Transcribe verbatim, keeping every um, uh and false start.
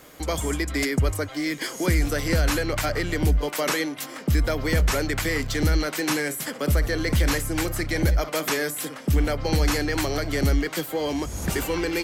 ba holiday ba tsakile wo hindza hi haleno a elimu boparin dida we a brand page na nothingness ba tsakele khenesi mutsikene abavesi wina bongo nyane manga ngena me perform before me